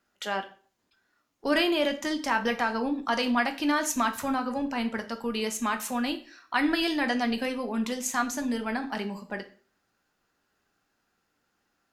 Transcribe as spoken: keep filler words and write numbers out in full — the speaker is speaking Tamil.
ஒரே நேரத்தில் டேப்லெட்டாகவும் அதை மடக்கினால் ஸ்மார்ட் போனாகவும் பயன்படுத்தக்கூடிய ஸ்மார்ட் போனை அண்மையில் நடந்த நிகழ்வு ஒன்றில் சாம்சங் நிறுவனம் அறிமுகப்படுத்தியது.